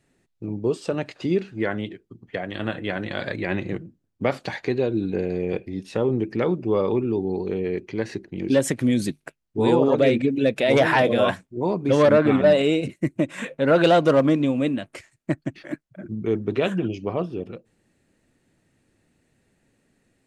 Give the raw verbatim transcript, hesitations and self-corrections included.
بص انا كتير يعني، يعني انا يعني يعني بفتح كده ال- الساوند كلاود واقول له كلاسيك ميوزك، كلاسيك ميوزك، وهو وهو بقى الراجل يجيب لك اي وهو حاجه اه بقى. وهو هو الراجل بقى بيسمعني. ايه؟ الراجل اقدر مني ومنك. ب- بجد مش بهزر.